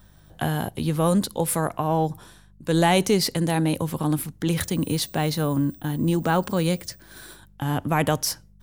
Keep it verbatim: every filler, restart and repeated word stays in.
uh, je woont, of er al beleid is en daarmee of er al een verplichting is bij zo'n uh, nieuwbouwproject, uh, waar dat